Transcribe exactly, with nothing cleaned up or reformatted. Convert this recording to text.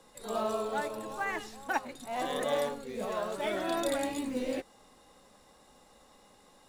Like the flashlight. And then the other reindeer.